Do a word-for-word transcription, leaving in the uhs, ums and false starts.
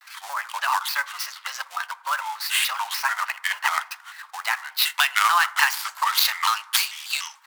More dark surface is visible and the bottoms show no sign of an impact or damage. But now I pass the question on to you.